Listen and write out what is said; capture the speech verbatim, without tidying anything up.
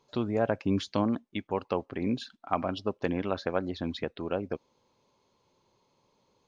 Va estudiar a Kingston i Port-au-Prince abans d'obtenir la seva llicenciatura i doctorat.